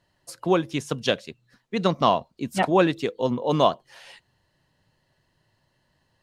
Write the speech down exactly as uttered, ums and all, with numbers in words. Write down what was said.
quality is subjective. We don't know it's yep. quality or, or not.